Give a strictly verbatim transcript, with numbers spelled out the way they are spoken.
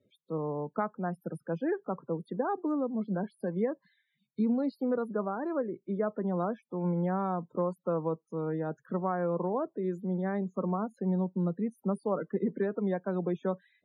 что как, Настя, расскажи, как это у тебя было, может, дашь совет. И мы с ними разговаривали, и я поняла, что у меня просто вот я открываю рот, и из меня информация минут на тридцать, на сорок. И при этом я как бы еще